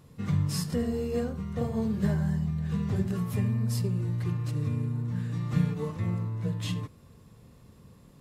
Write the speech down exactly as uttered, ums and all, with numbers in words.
Stay up all night with the things you could do. You won't, but you